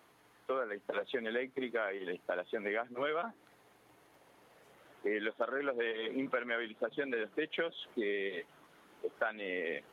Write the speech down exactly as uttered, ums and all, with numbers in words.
toda la instalación eléctrica y la instalación de gas nueva, eh, los arreglos de impermeabilización de los techos que están eh,